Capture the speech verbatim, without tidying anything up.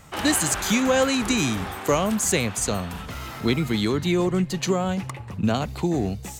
This is Q L E D from Samsung. Waiting for your deodorant to dry? Not cool.